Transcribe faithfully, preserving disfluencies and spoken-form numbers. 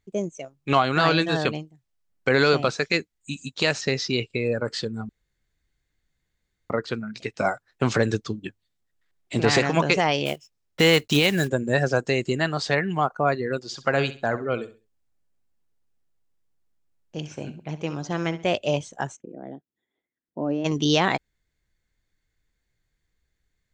Intención. No hay No una hay doble una intención. doble intención. Pero lo que Sí. pasa es que, ¿y, y qué hace si es que reacciona, reacciona el que está enfrente tuyo? Entonces Claro, como entonces que ahí es. te detiene, ¿entendés? O sea, te detiene a no ser más caballero, entonces para evitar problemas. Y sí, lastimosamente es así, ¿verdad? Hoy en día